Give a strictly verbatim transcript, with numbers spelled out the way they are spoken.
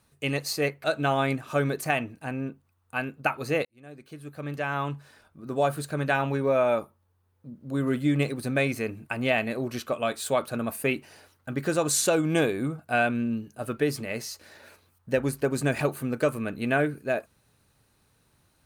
in at six, at nine, home at ten, and and that was it. You know, the kids were coming down, the wife was coming down. We were we were a unit. It was amazing, and yeah, and it all just got like swiped under my feet. And because I was so new um, of a business, there was there was no help from the government. You know that